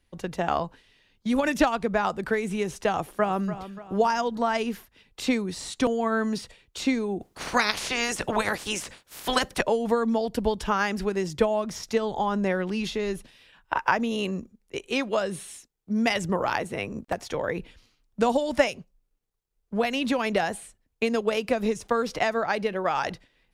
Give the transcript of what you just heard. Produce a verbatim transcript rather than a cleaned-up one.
to tell. You want to talk about the craziest stuff from, from, from wildlife to storms to crashes where he's flipped over multiple times with his dogs still on their leashes. I mean, it was mesmerizing, that story. The whole thing, when he joined us in the wake of his first ever Iditarod,